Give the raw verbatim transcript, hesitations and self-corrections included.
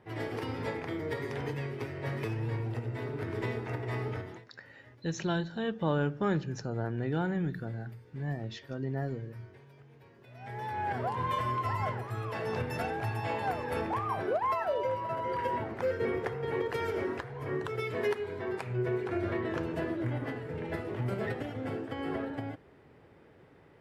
اسلاید های پاورپوینت میسازم، نگاه نمی کنم. نه اشکالی نداره.